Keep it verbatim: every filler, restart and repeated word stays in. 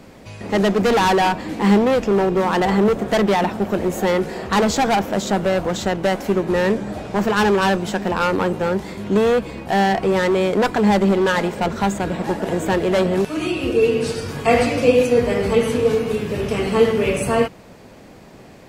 هذا بدل على أهمية الموضوع، على أهمية التربية على حقوق الإنسان، على شغف الشباب والشابات في لبنان وفي العالم العربي بشكل عام أيضا ل يعني نقل هذه المعرفة الخاصة بحقوق الإنسان إليهم. Educated and healthy young people can help break cycles.